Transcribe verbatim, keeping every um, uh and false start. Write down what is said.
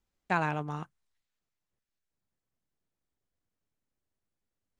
下来了吗？